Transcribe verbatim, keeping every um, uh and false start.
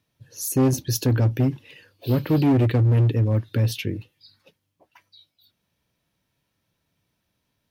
Says Mister Guppy, what would you recommend about pastry?